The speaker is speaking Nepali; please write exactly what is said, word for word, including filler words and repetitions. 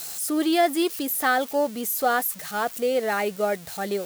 सूर्यजी पिसालको विश्वासघातले रायगढ ढल्यो।